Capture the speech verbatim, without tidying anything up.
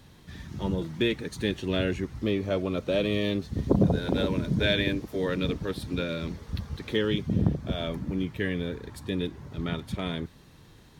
on those big extension ladders, you maybe have one at that end and then another one at that end for another person to, to carry uh, when you're carrying an extended amount of time.